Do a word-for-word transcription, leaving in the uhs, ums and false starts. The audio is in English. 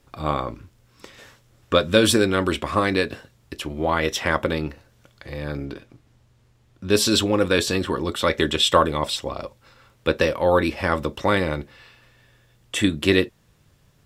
Um, but those are the numbers behind it. It's why it's happening. And this is one of those things where it looks like they're just starting off slow, but they already have the plan to get it